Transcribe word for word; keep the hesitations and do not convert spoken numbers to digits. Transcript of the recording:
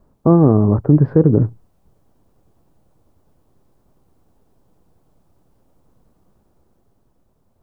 Ah, bastante cerca.